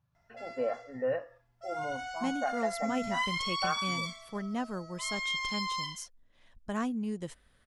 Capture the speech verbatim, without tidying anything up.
Many girls might have been taken in, for never were such attentions. But I knew the